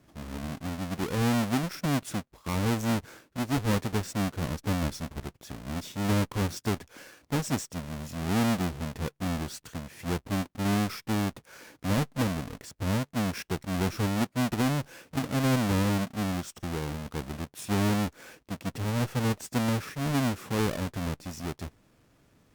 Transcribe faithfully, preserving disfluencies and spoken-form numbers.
individuellen Wünschen zu Preisen, wie sie heute der Sneaker aus der Massenproduktion in China kostet. Das ist die Vision, die hinter Industrie vier Punkt null steht. Glaubt man den Experten, stecken wir schon mittendrin in einer neuen industriellen Revolution. Digital vernetzte Maschinen, vollautomatisierte